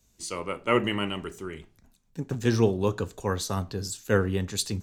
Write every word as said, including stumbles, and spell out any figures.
So that, that would be my number three. I think the visual look of Coruscant is very interesting.